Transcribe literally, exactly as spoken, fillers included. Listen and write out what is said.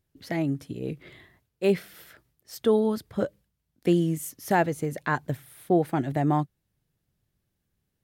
saying to you, if stores put these services at the forefront of their market,